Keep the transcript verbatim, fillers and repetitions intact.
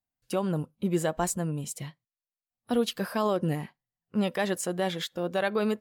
темном и безопасном месте. Ручка холодная. Мне кажется даже, что дорогой металл